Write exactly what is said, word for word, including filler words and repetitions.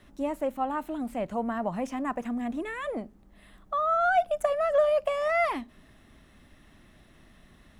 เกียร์เซฟอร่าฝรั่งเศสโทรมาบอกให้ฉันไปทำงานที่นั่นโอ้ยดีใจมากเลยแก